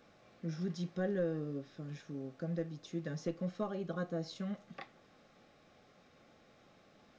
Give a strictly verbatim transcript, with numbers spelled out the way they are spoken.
Je vous dis pas le... Enfin, je vous... comme d'habitude, hein, c'est confort et hydratation.